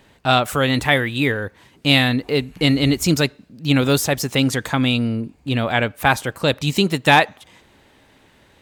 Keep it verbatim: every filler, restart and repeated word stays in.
uh, for an entire year. And it and, and it seems like, you know, those types of things are coming, you know, at a faster clip. Do you think that that